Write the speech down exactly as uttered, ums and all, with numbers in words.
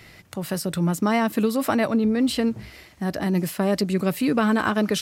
Professor Thomas Mayer, Philosoph an der Uni München. Er hat eine gefeierte Biografie über Hannah Arendt geschrieben.